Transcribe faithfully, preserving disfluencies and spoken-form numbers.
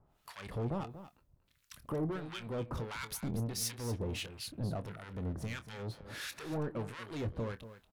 quite hold up. Grover and Mangrove collapsed them into civilizations and other urban examples that weren't overtly authoritarian